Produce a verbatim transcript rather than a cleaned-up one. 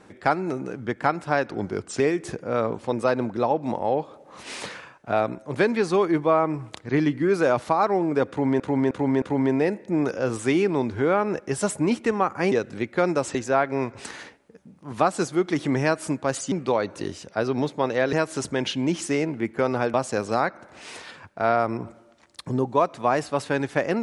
Bekanntheit und erzählt äh, von seinem Glauben auch. Ähm, und wenn wir so über religiöse Erfahrungen der Prominenten äh, sehen und hören, ist das nicht immer eindeutig. Wir können das nicht sagen, was ist wirklich im Herzen passiert, deutlich. Also muss man ehrlich das Herz des Menschen nicht sehen. Wir können halt, was er sagt. Ähm, und nur Gott weiß, was für eine Veränderung